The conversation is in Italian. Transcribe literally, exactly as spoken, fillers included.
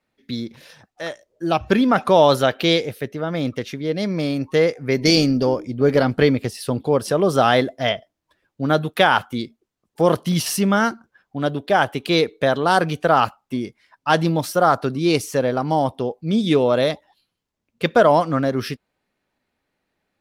P. Eh, la prima cosa che effettivamente ci viene in mente, vedendo i due Gran Premi che si sono corsi a Losail, è una Ducati fortissima, una Ducati che per larghi tratti ha dimostrato di essere la moto migliore, che però non è riuscita